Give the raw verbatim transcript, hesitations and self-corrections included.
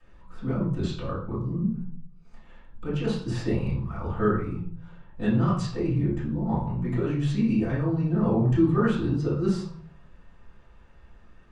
throughout this dark woodland. But just the same, I'll hurry, and not stay here too long, because you see, I only know two verses of this